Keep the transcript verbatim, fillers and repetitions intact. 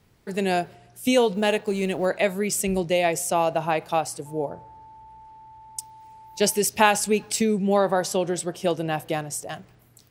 In a field medical unit where every single day I saw the high cost of war. Just this past week, two more of our soldiers were killed in Afghanistan.